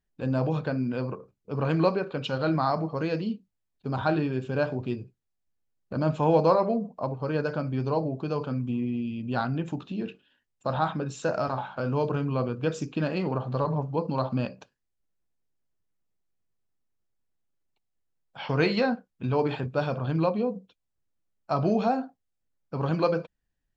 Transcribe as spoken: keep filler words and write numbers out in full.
لان ابوها كان إبر- ابراهيم الابيض كان شغال مع ابو حوريه دي في محل فراخ وكده. تمام. فهو ضربه ابو حوريه ده، كان بيضربه وكده وكان بي... بيعنفه كتير. فراح احمد السقا راح اللي هو ابراهيم الابيض جاب سكينه ايه وراح ضربها في بطنه وراح مات. حوريه اللي هو بيحبها ابراهيم الابيض، ابوها ابراهيم الابيض